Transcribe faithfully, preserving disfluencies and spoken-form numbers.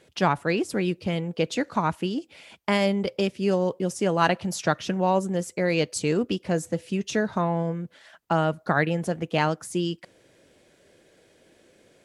Joffrey's, where you can get your coffee. And if you'll, you'll see a lot of construction walls in this area too, because the future home of Guardians of the Galaxy